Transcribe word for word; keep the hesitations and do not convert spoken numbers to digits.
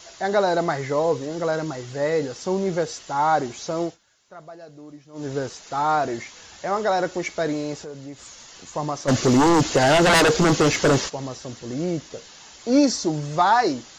É a galera mais jovem, é a galera mais velha, são universitários, são trabalhadores não universitários, é uma galera com experiência de formação política, é uma galera que não tem experiência de formação política. Isso vai